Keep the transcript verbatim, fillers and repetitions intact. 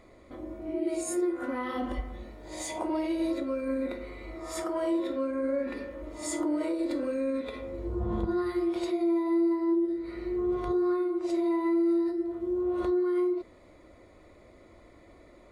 Mister Crab, Squidward, Squidward, Squidward, Plankton, Plankton, Plankton.